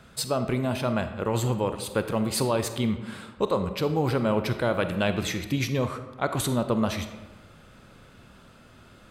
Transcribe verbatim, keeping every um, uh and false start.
vám prinášame rozhovor s Petrom Vysolajským o tom, čo môžeme očakávať v najbližších týždňoch, ako sú na tom naši